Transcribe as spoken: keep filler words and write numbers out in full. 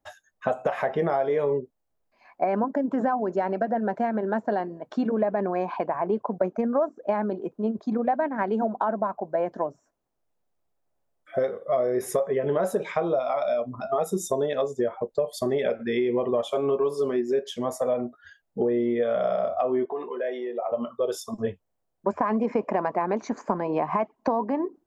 حتى حكينا عليهم. آه، ممكن تزود، يعني بدل ما تعمل مثلا كيلو لبن واحد عليه كوبايتين رز، اعمل اتنين كيلو لبن عليهم اربع كوبايات رز. حلو. آه، الص- يعني مقاس الحلة، آه، مقاس الصينية قصدي، أحطها في صينية قد إيه برضه عشان الرز ما يزيدش مثلا وي... آه، أو يكون قليل على مقدار الصينية. بص عندي فكرة، ما تعملش في صينية، هات طاجن